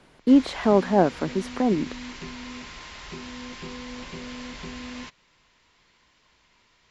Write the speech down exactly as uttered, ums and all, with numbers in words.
Each held her for his friend.